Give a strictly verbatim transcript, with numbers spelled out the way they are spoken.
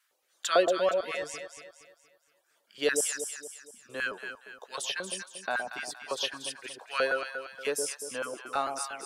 Type one is yes, no questions, and these questions require yes, no answers.